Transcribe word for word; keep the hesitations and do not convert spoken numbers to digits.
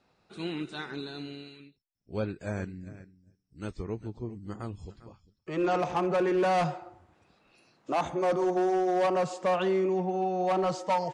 تعلمون. والآن نترككم مع الخطبة. إن الحمد لله نحمده ونستعينه ونستغفره